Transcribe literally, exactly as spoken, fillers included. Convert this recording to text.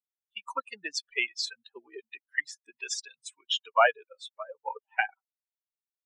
He quickened his pace until we had decreased the distance which divided us by about half.